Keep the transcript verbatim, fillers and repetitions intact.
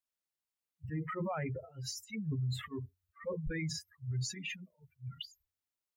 They provide a stimulus for prop-based conversation openers.